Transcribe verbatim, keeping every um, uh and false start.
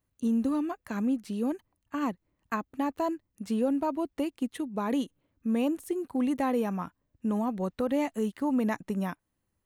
ᱤᱧ ᱫᱚ ᱟᱢᱟᱜ ᱠᱟᱹᱢᱤ ᱡᱤᱭᱚᱱ ᱟᱨ ᱟᱹᱯᱱᱟᱹᱛᱟᱱ ᱡᱤᱭᱚᱱ ᱵᱟᱵᱚᱫᱛᱮ ᱠᱤᱪᱷᱩ ᱵᱟᱹᱲᱤᱡ ᱢᱮᱱᱥᱤᱧ ᱠᱩᱞᱤ ᱫᱟᱲᱮᱭᱟᱢᱟ ᱱᱚᱶᱟ ᱵᱚᱛᱚᱨ ᱨᱮᱭᱟᱜ ᱟᱹᱭᱠᱟᱹᱣ ᱢᱮᱱᱟᱜ ᱛᱤᱧᱟᱹ ᱾